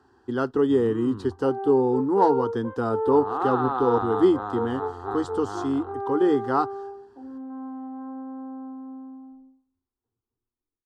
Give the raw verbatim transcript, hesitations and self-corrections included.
L'altro ieri c'è stato un nuovo attentato che ha avuto due vittime. Questo si collega